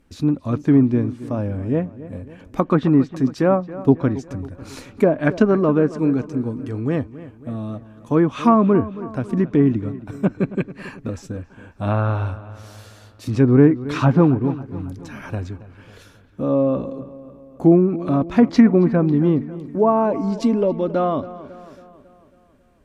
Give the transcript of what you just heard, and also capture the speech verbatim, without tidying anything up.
는 Earth, Wind and Fire의 예, 퍼커셔니스트자 보컬리스트입니다. 그러니까 After the Love Has Gone 같은 거, 경우에 어, 거의 화음을 다 필립 베일리가 넣었어요. 아, 진짜 노래 가성으로 음, 잘하죠. 어, 공, 아, 팔칠공삼 님이 와, 이지 러버다.